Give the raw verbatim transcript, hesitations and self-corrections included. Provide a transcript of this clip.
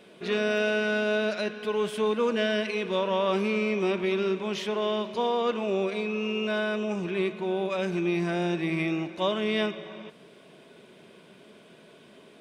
جاءت رسلنا إبراهيم بالبشرى قالوا إنا مهلكو أهل هذه القرية